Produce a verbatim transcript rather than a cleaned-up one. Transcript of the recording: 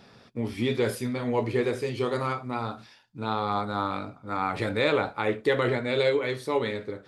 um vidro assim, né, um objeto assim, joga na, na, na, na, na janela, aí quebra a janela, aí, o aí o sol entra.